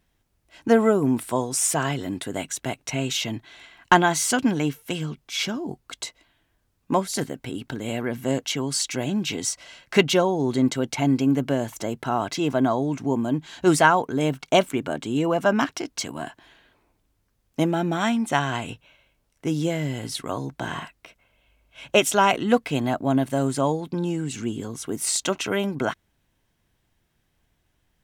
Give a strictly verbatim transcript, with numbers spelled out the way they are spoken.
The room falls silent with expectation, and I suddenly feel choked. Most of the people here are virtual strangers, cajoled into attending the birthday party of an old woman who's outlived everybody who ever mattered to her. In my mind's eye, the years roll back. It's like looking at one of those old newsreels with stuttering black